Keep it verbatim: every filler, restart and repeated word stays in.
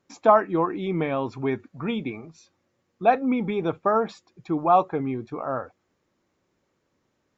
Start your emails with greetings. Let me be the first to welcome you to Earth.